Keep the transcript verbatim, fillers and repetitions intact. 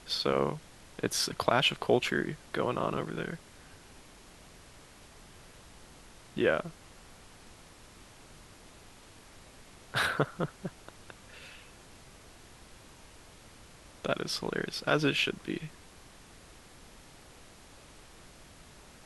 So it's a clash of culture going on over there. Yeah. That is hilarious, as it should be.